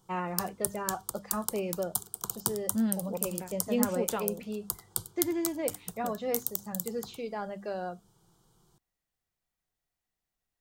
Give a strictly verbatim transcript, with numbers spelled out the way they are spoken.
啊，然后一个叫 account payable， 就是我们可以简称它为 A P。对对对对对，然后我就会时常就是去到那个